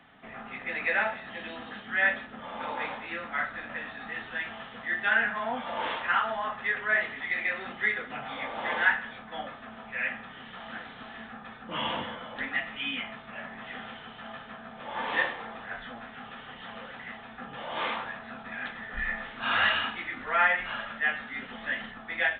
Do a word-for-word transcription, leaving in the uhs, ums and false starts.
She's going to get up. She's going to do a little stretch. No big deal. Mark's going to finish his swing. If you're done at home, towel off, get ready, because you're going to get a little breather. But if you're not, keep going. Okay? Bring that knee in. That's it. That's one. That's so good. All right. Give you variety. That's a beautiful thing. We got